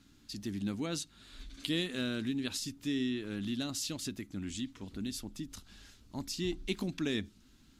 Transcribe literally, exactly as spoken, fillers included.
cité villeneuvoise, qu'est euh, l'université euh, Lilin Sciences et Technologies, pour donner son titre entier et complet.